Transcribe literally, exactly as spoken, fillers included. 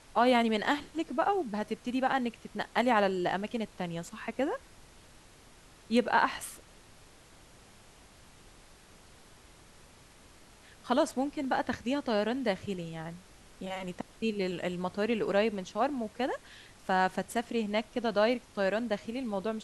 اه يعني من اهلك بقى، وهتبتدي بقى انك تتنقلي على الاماكن التانية، صح كده؟ يبقى احسن. خلاص ممكن بقى تاخديها طيران داخلي يعني، يعني تاخدي لل- المطار اللي قريب من شرم وكده، ف- فتسافري هناك كده دايركت طيران داخلي، الموضوع